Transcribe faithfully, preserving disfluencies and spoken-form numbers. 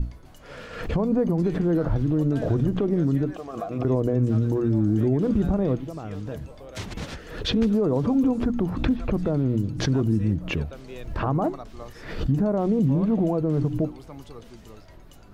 현재 경제 체제가 가지고 있는 고질적인 문제점을 만들어낸 인물로는 비판의 여지가 많은데 심지어 여성 정책도 후퇴시켰다는 증거들이 있죠. 다만 이 사람이 민주공화정에서 뽑